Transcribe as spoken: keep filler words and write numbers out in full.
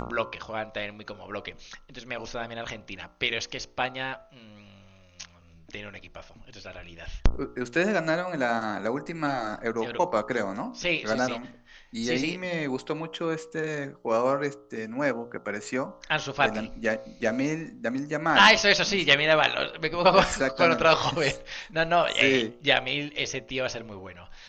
bloque, juegan también muy como bloque. Entonces me gusta también Argentina, pero es que España mmm, tiene un equipazo, esa es la realidad. Ustedes ganaron la, la última Eurocopa, Euro... creo, ¿no? Sí, ganaron. sí, sí. Y sí, ahí sí. me gustó mucho este jugador este nuevo que apareció. Ansu Fati. Yamil, Yamil Yamal. Ah, eso, eso sí, Yamil Yamal. Me equivoco con otro joven. No, no, sí. eh, Yamil, ese tío va a ser muy bueno.